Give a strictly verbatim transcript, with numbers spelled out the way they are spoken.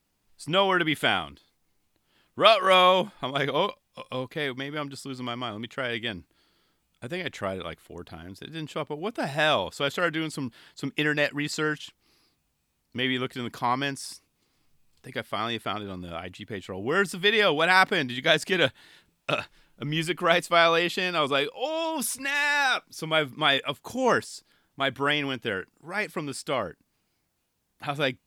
It's nowhere to be found. Ruh-roh. I'm like, oh, okay, maybe I'm just losing my mind. Let me try it again. I think I tried it like four times. It didn't show up, but what the hell? So I started doing some some internet research. Maybe looked in the comments. I think I finally found it on the I G page. Where's the video? What happened? Did you guys get a, a a music rights violation? I was like, oh, snap. So my my of course, my brain went there right from the start. I was like,